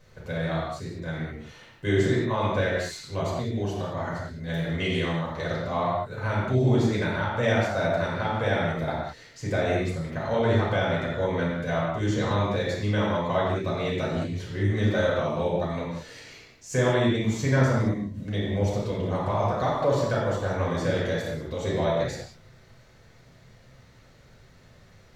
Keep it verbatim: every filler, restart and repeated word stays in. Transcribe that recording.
Ja sitten pyysi anteeksi, laskin kuusisataakahdeksankymmentäneljä miljoonaa kertaa. Hän puhui siinä häpeästä, että hän häpeää mitä, sitä ihmistä, mikä oli, häpeää niitä kommentteja, pyysi anteeksi nimenomaan kaikilta niiltä ihmisryhmiltä, joita on loukannut. Se oli niin kuin sinänsä niin kuin musta tuntui vähän pahalta katsoa sitä, koska hän oli selkeästi tosi vaikeassa